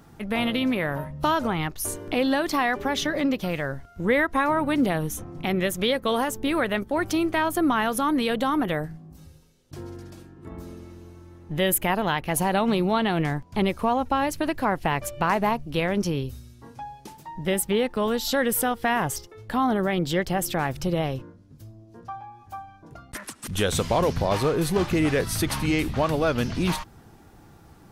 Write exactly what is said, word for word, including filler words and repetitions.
vanity mirror, fog lamps, a low tire pressure indicator, rear power windows, and this vehicle has fewer than fourteen thousand miles on the odometer. This Cadillac has had only one owner, and it qualifies for the Carfax buyback guarantee. This vehicle is sure to sell fast. Call and arrange your test drive today. Jessup Auto Plaza is located at sixty-eight one eleven East